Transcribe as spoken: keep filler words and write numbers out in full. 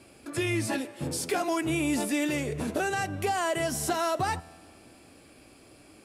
Дизель скоммуниздили на гаре собак.